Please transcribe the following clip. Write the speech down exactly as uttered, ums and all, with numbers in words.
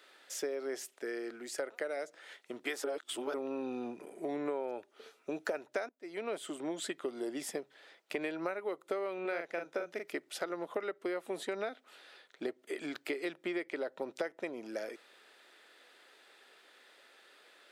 ser este Luis Arcaraz, empieza a subir un uno un cantante y uno de sus músicos le dicen que en el Margo actuaba una cantante que pues, a lo mejor le podía funcionar, le, el, que él pide que la contacten y la